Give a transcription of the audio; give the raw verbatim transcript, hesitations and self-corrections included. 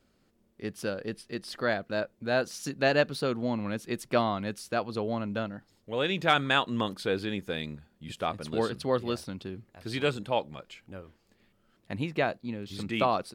it's uh it's it's scrapped. That that's that episode one when it's it's gone. It's that was a one and doneer. Well, anytime Mountain Monk says anything, you stop it's and wor- listen. It's worth yeah. listening to because he doesn't talk much. No, and he's got you know he's some deep. thoughts.